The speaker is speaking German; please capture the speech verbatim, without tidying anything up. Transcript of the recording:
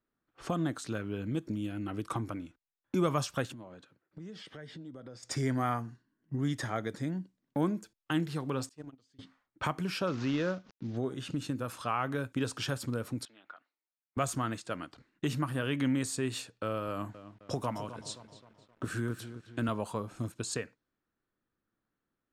von Next Level mit mir, Navid Company. Über was sprechen wir heute? Wir sprechen über das Thema Retargeting und eigentlich auch über das Thema, dass ich Publisher sehe, wo ich mich hinterfrage, wie das Geschäftsmodell funktionieren kann. Was meine ich damit? Ich mache ja regelmäßig äh, Programm-Outlets. Gefühlt in der Woche fünf bis zehn.